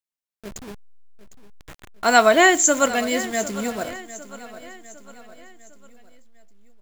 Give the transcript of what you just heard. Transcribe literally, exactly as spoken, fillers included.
Она валяется в организме от юмора.